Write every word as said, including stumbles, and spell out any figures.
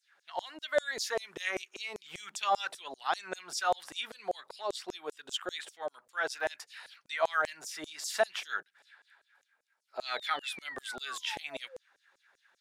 On the very same day in Utah, to align themselves even more closely with the disgraced former president, the R N C censured uh, Congress members Liz Cheney